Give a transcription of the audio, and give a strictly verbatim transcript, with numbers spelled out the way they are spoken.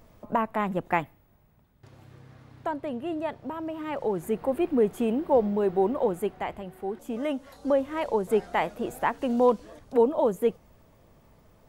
ba ca nhập cảnh. Toàn tỉnh ghi nhận ba mươi hai ổ dịch Covid mười chín gồm mười bốn ổ dịch tại thành phố Chí Linh, mười hai ổ dịch tại thị xã Kinh Môn, bốn ổ dịch